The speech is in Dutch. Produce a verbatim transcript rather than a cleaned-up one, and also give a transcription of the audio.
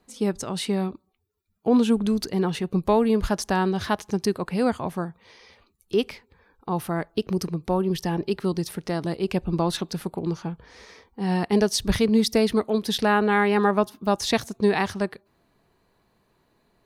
Je hebt als je onderzoek doet en als je op een podium gaat staan, dan gaat het natuurlijk ook heel erg over ik. Over ik moet op een podium staan, ik wil dit vertellen, ik heb een boodschap te verkondigen. Uh, en dat begint nu steeds meer om te slaan naar, ja, maar wat, wat zegt het nu eigenlijk